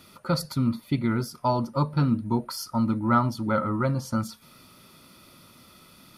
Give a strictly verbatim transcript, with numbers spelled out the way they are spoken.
costumed figures hold opened books on the grounds where a Renaissance